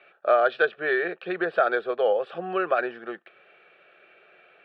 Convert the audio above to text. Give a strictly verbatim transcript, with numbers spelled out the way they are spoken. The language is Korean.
아, 아시다시피 케이비에스 안에서도 선물 많이 주기로